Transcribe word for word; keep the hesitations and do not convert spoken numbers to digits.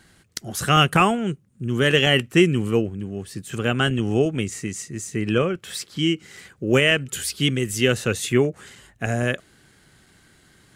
on se rend compte, nouvelle réalité, nouveau. nouveau. C'est-tu vraiment nouveau? Mais c'est, c'est, c'est là, tout ce qui est web, tout ce qui est médias sociaux. Euh,